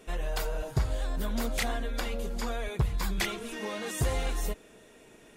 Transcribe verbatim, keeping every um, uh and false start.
No more trying to make it work. You make me wanna say